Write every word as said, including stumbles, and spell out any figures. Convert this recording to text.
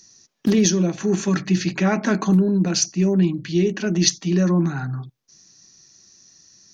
L'isola fu fortificata con un bastione in pietra di stile romano.